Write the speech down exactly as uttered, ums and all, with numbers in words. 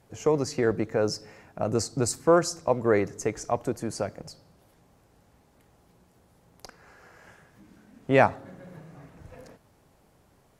I show this here because uh, this, this first upgrade takes up to two seconds. Yeah.